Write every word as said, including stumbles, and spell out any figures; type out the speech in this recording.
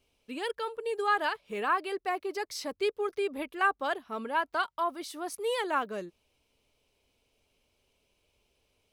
Courier company द्वारा हेरा गेल पैकेजक क्षतिपूर्ति भेटला पर हमरा तँ अविश्वसनीय लागल।